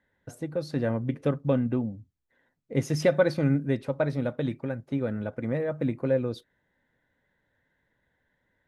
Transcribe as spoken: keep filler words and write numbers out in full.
Fantásticos se llama Víctor Von Doom. Ese sí apareció, en- de hecho apareció en la película antigua, en la primera película de los